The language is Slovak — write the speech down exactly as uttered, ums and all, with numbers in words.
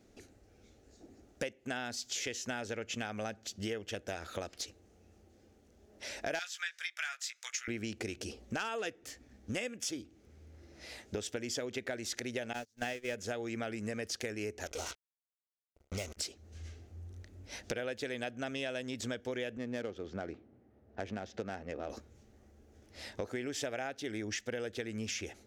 pätnásť šestnásť ročná mladá dievčatá a chlapci. Raz sme pri práci počuli výkriky. Nálet! Nemci! Dospelí sa utekali skryť a nás najviac zaujímali nemecké lietadlá. Nemci. Preleteli nad nami, ale nič sme poriadne nerozoznali. Až nás to nahnevalo. O chvíľu sa vrátili, už preleteli nižšie.